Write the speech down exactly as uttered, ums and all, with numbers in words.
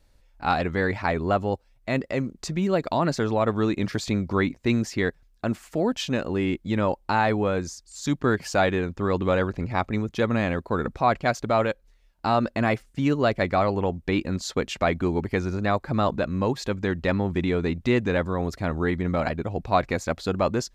uh, at a very high level. And, and to be like honest, there's a lot of really interesting, great things here. Unfortunately, you know, I was super excited and thrilled about everything happening with Gemini, and I recorded a podcast about it. Um, and I feel like I got a little bait and switched by Google, because it has now come out that most of their demo video they did that everyone was kind of raving about, I did a whole podcast episode about this,